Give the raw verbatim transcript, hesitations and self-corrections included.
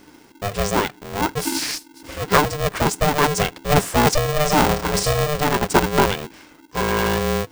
Which was like, what? How do you cross the Atlantic? You're thirteen years old, I'm assuming you don't have a ton of money. Um,